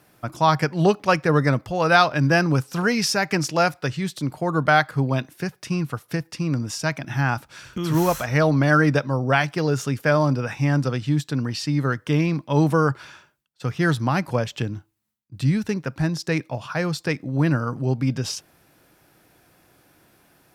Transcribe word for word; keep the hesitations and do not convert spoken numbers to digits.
my clock. It looked like they were going to pull it out. And then with three seconds left, the Houston quarterback, who went fifteen for fifteen in the second half, Oof. threw up a Hail Mary that miraculously fell into the hands of a Houston receiver. Game over. So here's my question. Do you think the Penn State-Ohio State winner will be decided